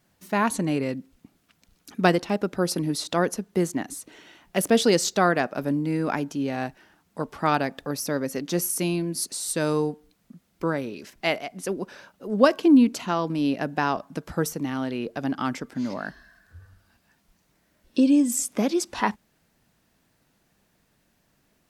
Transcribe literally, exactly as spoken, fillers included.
fascinated by the type of person who starts a business, especially a startup of a new idea or product or service. It just seems so brave. So what can you tell me about the personality of an entrepreneur? It is, that is pep.